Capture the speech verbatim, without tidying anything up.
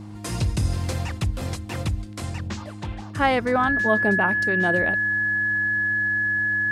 Hi everyone, welcome back to another episode.